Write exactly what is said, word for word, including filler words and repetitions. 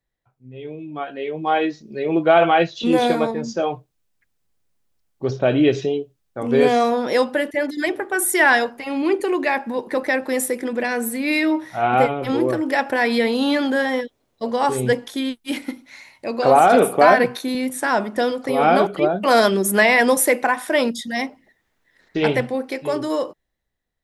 Nenhum, ma- nenhum mais, nenhum lugar mais te chama Não, atenção. Gostaria, sim, talvez. não, eu pretendo nem para passear. Eu tenho muito lugar bo- que eu quero conhecer aqui no Brasil, eu Ah, tenho muito boa. lugar para ir ainda. Eu, eu gosto Sim. daqui, eu gosto de Claro, estar claro, aqui, sabe? Então eu não tenho, não claro, tenho claro. planos, né? Eu não sei para frente, né? Até Sim, porque sim. quando